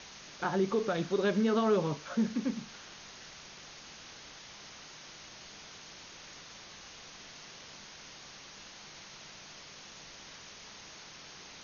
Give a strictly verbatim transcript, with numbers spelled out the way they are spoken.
Ah les copains, il faudrait venir dans l'Europe.